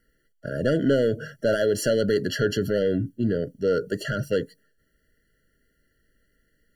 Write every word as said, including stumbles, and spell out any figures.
And I don't know that I would celebrate the Church of Rome, you know, the, the Catholic